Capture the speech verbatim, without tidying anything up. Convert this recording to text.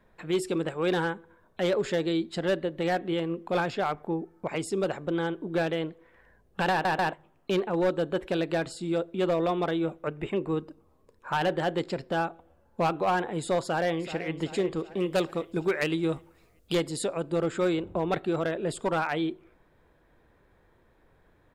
xafiiska madaxweynaha ayaa u sheegay jarrada The Guardian golaha shacabku waxay si madax bannaan u gaadheen qaraar in awoodda dadka la gaarsiiyo iyadoo loo marayo codbixin guud. xaaladda hadda jirta waa go'aan ay soo saareen sharci dejintu in dalka lagu celiyo geedi socod doorashooyin oo markii hore la isku raacay